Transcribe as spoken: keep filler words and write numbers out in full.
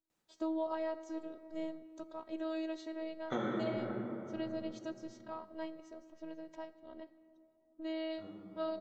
人を操る念とかいろいろ種類があって、それぞれ一つしかないんですよ、それぞれタイプはね。で、まあ、